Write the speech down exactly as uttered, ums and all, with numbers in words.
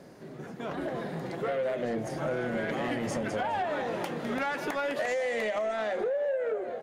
Whatever that means. That doesn't make any sense at all. Congratulations! Hey, all right. Woo!